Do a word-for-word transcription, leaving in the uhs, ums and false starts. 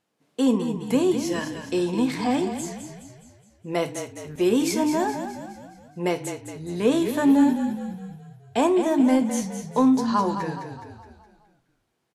In deze eenigheid, met wezenen, met levenen en met onthouden.